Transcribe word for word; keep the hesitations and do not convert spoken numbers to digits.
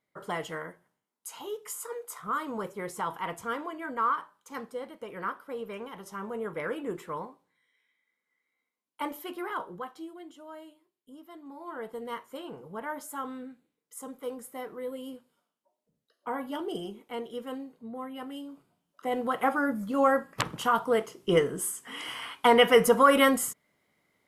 pleasure, take some time with yourself at a time when you're not tempted, that you're not craving, at a time when you're very neutral, and figure out, what do you enjoy even more than that thing? What are some some things that really are yummy, and even more yummy than whatever your chocolate is? And if it's avoidance,